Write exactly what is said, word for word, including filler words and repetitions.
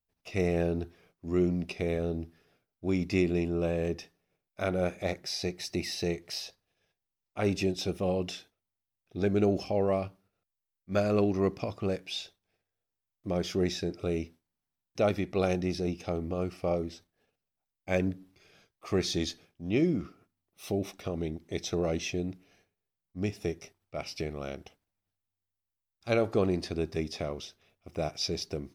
cairn, rune cairn, we deal in lead, Anna X sixty-six, Agents of Odd, Liminal Horror, Mail Order Apocalypse, most recently David Blandy's Eco Mofos, and Chris's new forthcoming iteration, Mythic Bastionland. And I've gone into the details of that system.